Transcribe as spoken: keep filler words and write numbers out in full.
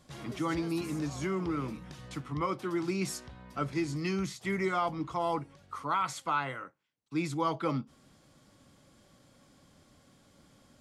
And joining me in the Zoom room to promote the release of his new studio album called Crossfire, please welcome